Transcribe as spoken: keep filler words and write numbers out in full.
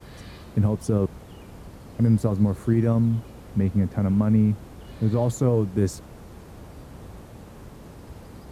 in hopes of giving themselves more freedom, making a ton of money. There's also this